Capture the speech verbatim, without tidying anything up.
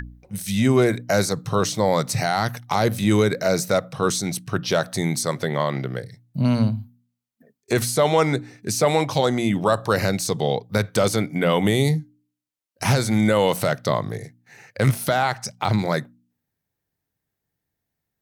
view it as a personal attack. I view it as that person's projecting something onto me. Mm. If someone is someone calling me reprehensible that doesn't know me, has no effect on me. In fact, I'm like,